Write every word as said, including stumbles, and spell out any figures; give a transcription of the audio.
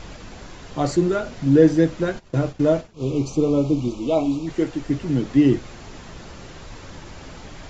Aslında lezzetler, tatlar, ekstralarda gizli. Yani İzmir köfte kötü mü? Değil.